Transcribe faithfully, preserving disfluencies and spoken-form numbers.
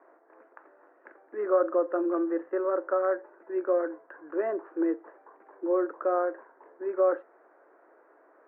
We got Gautam Gambhir silver card. We got Dwayne Smith gold card. We got